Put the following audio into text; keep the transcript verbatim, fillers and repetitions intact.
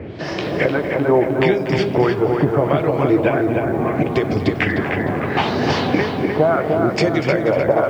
Ela criou grandes coisas que salvaram a humanidade em tempos de crise. Nesse caso, o que é de verdade?